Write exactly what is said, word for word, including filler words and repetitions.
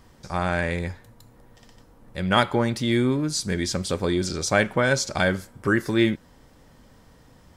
I am not going to use. Maybe some stuff I'll use as a side quest. I've briefly